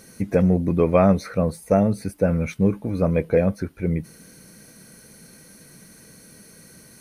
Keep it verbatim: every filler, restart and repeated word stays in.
I temu budowałem schron z całym systemem sznurków zamykających prymitywne